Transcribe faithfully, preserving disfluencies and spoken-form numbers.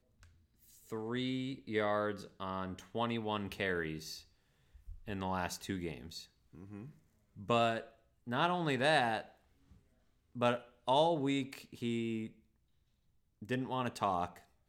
three yards on twenty-one carries in the last two games. Mm-hmm. But not only that, but all week he didn't want to talk.